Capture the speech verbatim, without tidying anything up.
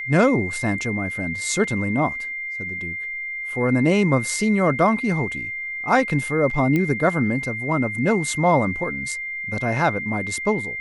"No, Sancho, my friend, certainly not," said the duke. "For in the name of Señor Don Quixote, I confer upon you the government of one of no small importance that I have at my disposal."